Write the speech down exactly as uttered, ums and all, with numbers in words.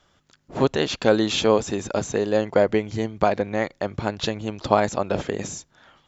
footage clearly shows his assailant grabbing him by the neck and punching him twice on the face